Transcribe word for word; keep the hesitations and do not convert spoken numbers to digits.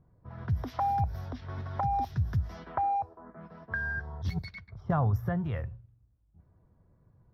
下午三点。